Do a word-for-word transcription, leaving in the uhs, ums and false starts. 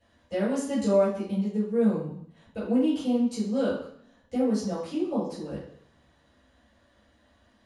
There was the door at the end of the room, but when he came to look, there was no keyhole to it.